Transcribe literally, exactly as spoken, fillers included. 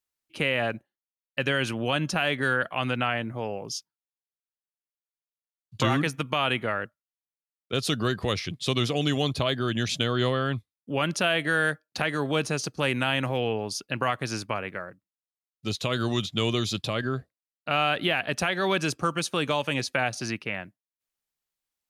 can, and there is one tiger on the nine holes. Dude, Brock is the bodyguard. That's a great question. So there's only one tiger in your scenario, Aaron? One tiger. Tiger Woods has to play nine holes, and Brock is his bodyguard. Does Tiger Woods know there's a tiger? Uh, yeah, Tiger Woods is purposefully golfing as fast as he can.